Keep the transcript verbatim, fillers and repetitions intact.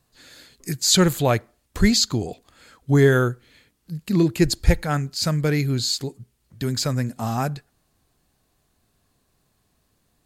It's sort of like preschool, where little kids pick on somebody who's doing something odd.